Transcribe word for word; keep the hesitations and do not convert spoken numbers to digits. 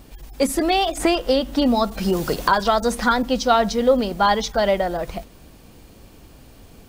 इसमें से एक की मौत भी हो गई। आज राजस्थान के चार जिलों में बारिश का रेड अलर्ट है।